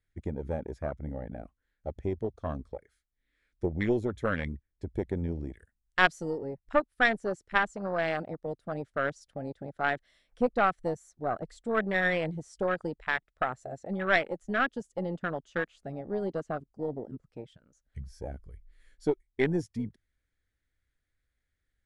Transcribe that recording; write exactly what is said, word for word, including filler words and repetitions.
event is happening right now, a papal conclave. The wheels are turning to pick a new leader. Absolutely. Pope Francis, passing away on April twenty-first, twenty twenty-five, kicked off this, well, extraordinary and historically packed process. And you're right, it's not just an internal church thing. It really does have global implications. Exactly. So in this deep